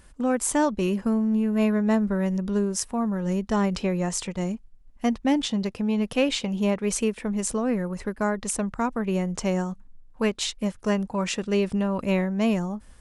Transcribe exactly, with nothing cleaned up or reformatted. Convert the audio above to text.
Lord Selby, whom you may remember in the Blues formerly, dined here yesterday, and mentioned a communication he had received from his lawyer with regard to some property entail, which, if Glencore should leave no heir male,